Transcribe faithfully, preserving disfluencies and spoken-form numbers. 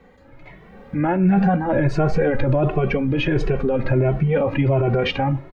من نه تنها احساس ارتباط با جنبش استقلال طلبی آفریقا را داشتم